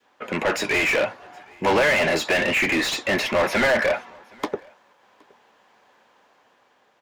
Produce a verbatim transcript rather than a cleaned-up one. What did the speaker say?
In parts of Asia, Mullerian has been introduced into North America.